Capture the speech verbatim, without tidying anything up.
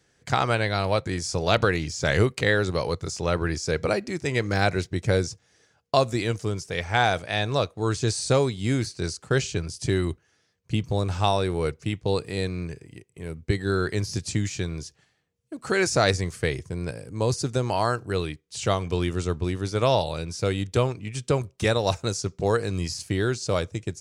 commenting on what these celebrities say. Who cares about what the celebrities say? But I do think it matters because of the influence they have. And look, we're just so used as Christians to people in Hollywood, people in, you know, bigger institutions, you know, criticizing faith. And most of them aren't really strong believers or believers at all. And so you don't, you just don't get a lot of support in these spheres. So I think it's